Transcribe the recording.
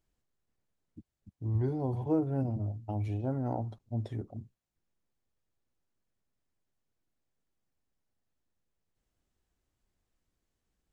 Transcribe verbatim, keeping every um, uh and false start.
Le revenant. Alors, j'ai jamais entendu.